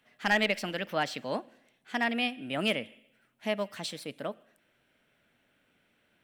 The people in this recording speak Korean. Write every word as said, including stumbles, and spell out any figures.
하나님의 백성들을 구하시고 하나님의 명예를 회복하실 수 있도록